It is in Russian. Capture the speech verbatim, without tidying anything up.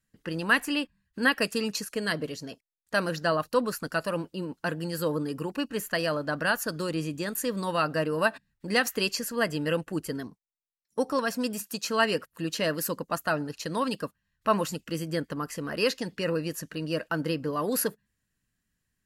предпринимателей на Котельнической набережной. Там их ждал автобус, на котором им организованной группой предстояло добраться до резиденции в Новоогарёво для встречи с Владимиром Путиным. Около восьмидесяти человек, включая высокопоставленных чиновников, помощник президента Максим Орешкин, первый вице-премьер Андрей Белоусов,